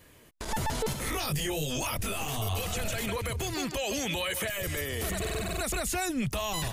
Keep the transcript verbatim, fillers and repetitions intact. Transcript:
Radio Atlas ochenta y nueve punto uno F M presenta